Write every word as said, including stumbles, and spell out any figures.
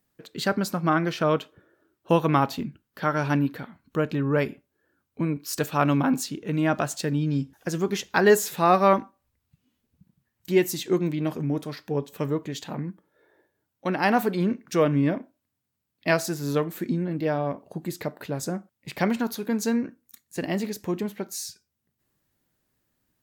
Ich habe mir es nochmal angeschaut. Jorge Martin, Karel Hanika, Bradley Ray und Stefano Manzi, Enea Bastianini. Also wirklich alles Fahrer, die jetzt sich irgendwie noch im Motorsport verwirklicht haben. Und einer von ihnen, Joan Mir, erste Saison für ihn in der Rookies Cup Klasse. Ich kann mich noch zurück entsinnen, sein einziges Podiumsplatz